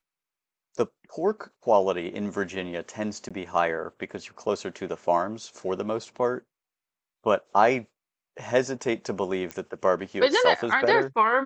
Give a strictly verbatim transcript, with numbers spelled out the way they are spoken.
The pork quality in Virginia tends to be higher because you're closer to the farms for the most part. But I hesitate to believe that the barbecue But isn't itself there, is aren't there better. farms